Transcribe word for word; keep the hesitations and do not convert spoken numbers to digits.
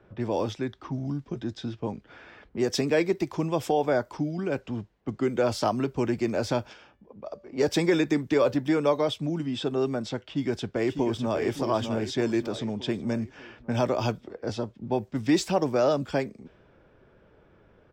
Det var også lidt cool på det tidspunkt. Men jeg tænker ikke, at det kun var for at være cool, at du begyndte at samle på det igen. Altså, jeg tænker lidt, det, det, og det bliver jo nok også muligvis sådan noget, man så kigger tilbage kigger på sådan, og efterrationaliserer lidt og sådan nogle ting. Men, men har du, har, altså, hvor bevidst har du været omkring